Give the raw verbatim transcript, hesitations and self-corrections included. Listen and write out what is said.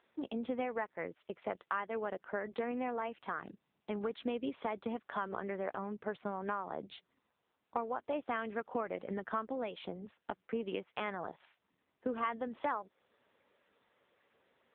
into their records except either what occurred during their lifetime, and which may be said to have come under their own personal knowledge, or what they found recorded in the compilations of previous annalists, who had themselves